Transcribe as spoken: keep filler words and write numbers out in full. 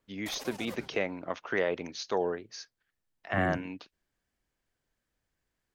used to be the king of creating stories, and